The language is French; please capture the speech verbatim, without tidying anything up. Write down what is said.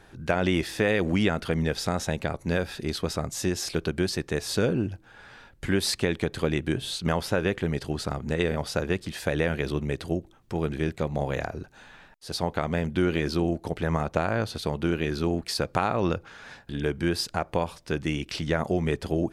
Dans les faits, oui, entre mille neuf cent cinquante-neuf et soixante-six, l'autobus était seul, plus quelques trolleybus, mais on savait que le métro s'en venait et on savait qu'il fallait un réseau de métro pour une ville comme Montréal. Ce sont quand même deux réseaux complémentaires, ce sont deux réseaux qui se parlent. Le bus apporte des clients au métro